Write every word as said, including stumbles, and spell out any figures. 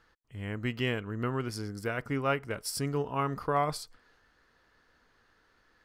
and begin. Remember, this is exactly like that single arm cross.